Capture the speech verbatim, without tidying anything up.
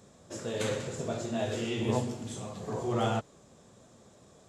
queste, queste bacinelle. Sì, mi sono procurato.